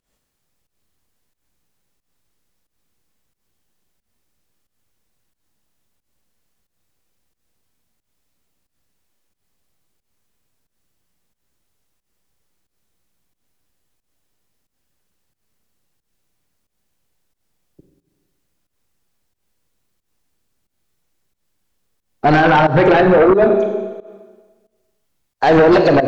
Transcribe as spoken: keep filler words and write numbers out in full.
انا انا على فكره عايز اقول لك عايز اقول لك انا